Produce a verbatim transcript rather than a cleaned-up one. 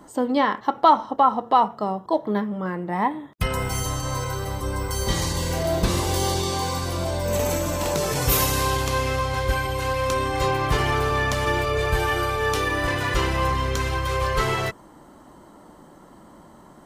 Soalnya hapa hapa hapa ko kok nang manda.